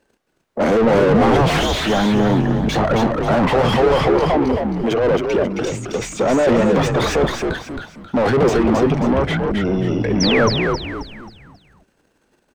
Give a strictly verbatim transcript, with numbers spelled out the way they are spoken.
هو ما اعرفش يعني مش ع- يعني هو هو هو مش غلط يعني، بس بس انا يعني بستخسر موهبه زي موهبه نيمار، ال- ان هي